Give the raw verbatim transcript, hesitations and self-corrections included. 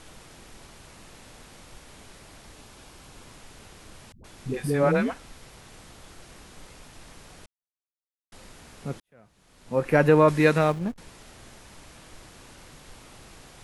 देवा रहे में। अच्छा, और क्या जवाब दिया था आपने?